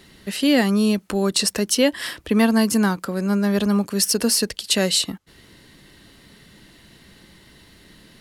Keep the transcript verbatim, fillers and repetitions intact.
Они по частоте примерно одинаковые, но, наверное, муковисцидоз все-таки чаще.